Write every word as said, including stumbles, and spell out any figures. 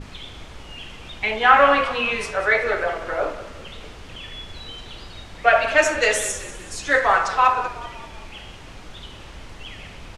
And not only can you use a regular Velcro, but because of this strip on top of the